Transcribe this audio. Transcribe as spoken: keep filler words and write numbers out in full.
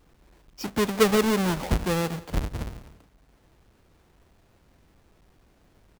Теперь говори нахуй, говорит.